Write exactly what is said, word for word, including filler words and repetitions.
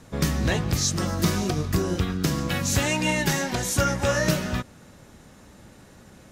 Makes me feel good. Singing in the subway.